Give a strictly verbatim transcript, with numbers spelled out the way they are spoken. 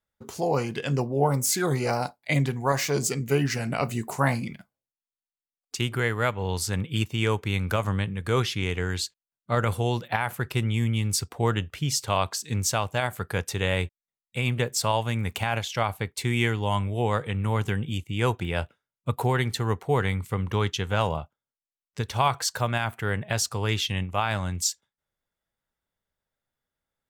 deployed in the war in Syria and in Russia's invasion of Ukraine. Tigray rebels and Ethiopian government negotiators are to hold African Union-supported peace talks in South Africa today, aimed at solving the catastrophic two-year-long war in northern Ethiopia, according to reporting from Deutsche Welle. The talks come after an escalation in violence